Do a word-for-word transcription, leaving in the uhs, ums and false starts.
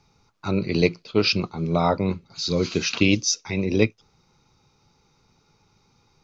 An elektrischen Anlagen sollte stets ein Elektriker